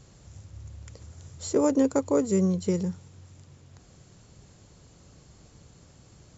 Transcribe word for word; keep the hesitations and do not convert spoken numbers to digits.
сегодня какой день недели